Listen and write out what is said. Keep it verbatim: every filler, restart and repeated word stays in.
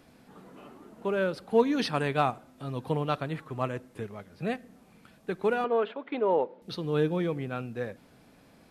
これこういう謝礼があのこの中に含まれているわけですね。でこれはあの初期のその英語読みなんで、